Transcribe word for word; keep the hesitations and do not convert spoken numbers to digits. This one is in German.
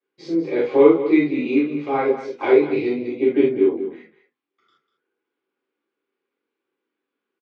Anschließend erfolgte die ebenfalls eigenhändige Bindung.